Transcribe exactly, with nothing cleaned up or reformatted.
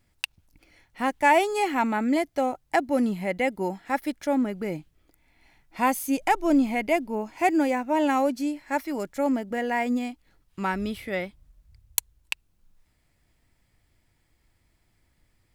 Ha kae nye ha mamlɛtɔ Ebony Hedego hafi trɔ megbe? Ha si Ebony Hedego henɔ Yaʋalawo dzi hafi wòtrɔ megbe lae nye Mamihwɛ.